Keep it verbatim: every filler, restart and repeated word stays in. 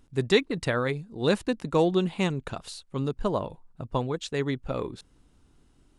The dignitary lifted the golden handcuffs from the pillow upon which they reposed.